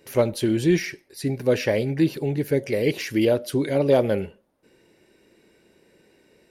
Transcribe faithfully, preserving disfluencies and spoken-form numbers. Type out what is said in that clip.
Französisch sind wahrscheinlich ungefähr gleich schwer zu erlernen.